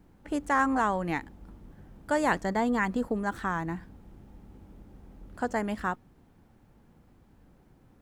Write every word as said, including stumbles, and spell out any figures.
พี่จ้างเราเนี่ยก็อยากจะได้งานที่คุ้มราคานะเข้าใจไหมครับ